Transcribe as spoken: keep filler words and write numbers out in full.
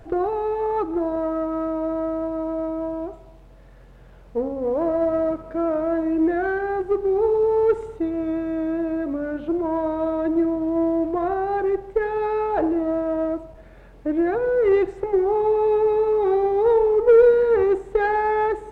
Reiks